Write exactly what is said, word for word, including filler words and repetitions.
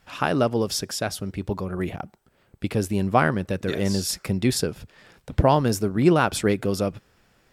high level of success when people go to rehab because the environment that they're yes. in is conducive. The problem is the relapse rate goes up